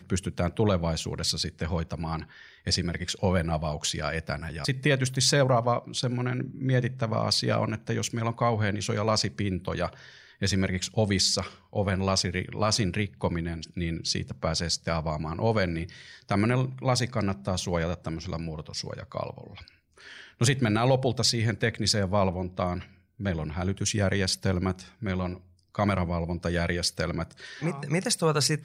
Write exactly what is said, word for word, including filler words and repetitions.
pystytään tulevaisuudessa sitten hoitamaan esimerkiksi ovenavauksia etänä. Ja sitten tietysti seuraava semmoinen mietittävä asia on, että jos meillä on kauhean isoja lasipintoja, esimerkiksi ovissa oven lasiri, lasin rikkominen, niin siitä pääsee sitten avaamaan oven, niin tämmöinen lasi kannattaa suojata tämmöisellä murtosuojakalvolla. No sitten mennään lopulta siihen tekniseen valvontaan. Meillä on hälytysjärjestelmät, meillä on kameravalvontajärjestelmät. Mit, mites tuota sit